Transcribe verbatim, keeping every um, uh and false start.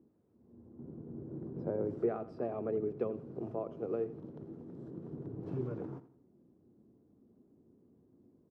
So it'd be hard to say how many we've done, unfortunately. Too many.